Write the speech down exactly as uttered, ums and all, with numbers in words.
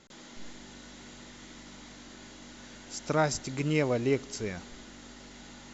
страсть гнева лекция